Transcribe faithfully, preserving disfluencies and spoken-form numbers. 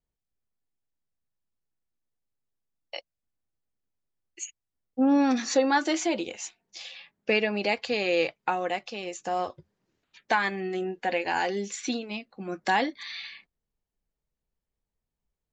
Mm, soy más de series, pero mira que ahora que he estado tan entregada al cine como tal,